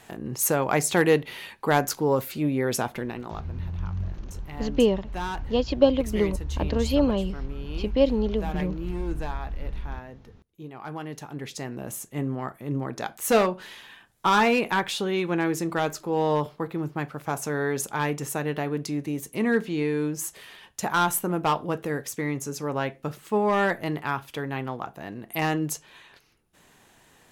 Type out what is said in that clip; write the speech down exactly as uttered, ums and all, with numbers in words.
And so I started grad school a few years after nine eleven had happened. Сбер, я тебя люблю, а друзей моих теперь не люблю. You know, I wanted to understand this in more in more depth. So I actually, when I was in grad school working with my professors, I decided I would do these interviews to ask them about what their experiences were like before and after nine eleven. And